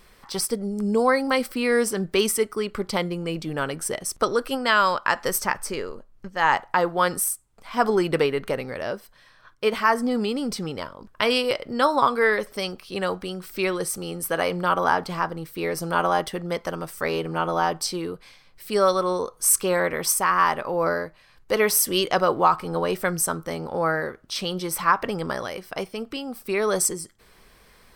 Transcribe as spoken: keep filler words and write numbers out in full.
just ignoring my fears and basically pretending they do not exist. But looking now at this tattoo that I once heavily debated getting rid of, it has new meaning to me now. I no longer think, you know, being fearless means that I'm not allowed to have any fears. I'm not allowed to admit that I'm afraid. I'm not allowed to feel a little scared or sad or bittersweet about walking away from something or changes happening in my life. I think being fearless is